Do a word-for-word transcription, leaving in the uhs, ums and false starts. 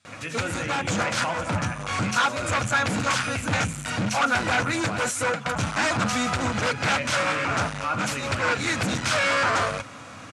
This was a nice cul-de-sac. Having tough times in your business. On a carry the soap. And the people break that. Obviously,